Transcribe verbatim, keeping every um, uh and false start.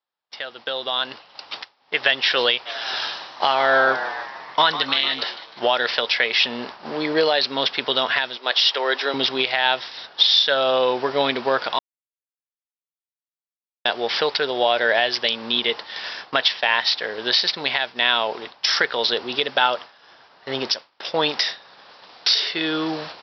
detail to build on eventually are on-demand water filtration. We realize most people don't have as much storage room as we have, so we're going to work on that will filter the water as they need it much faster. The system we have now, it trickles it. We get about, I think it's a point two